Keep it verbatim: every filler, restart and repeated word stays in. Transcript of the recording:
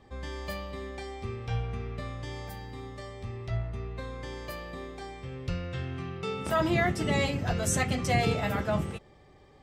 So I'm here today on the second day at our Gulf Beach.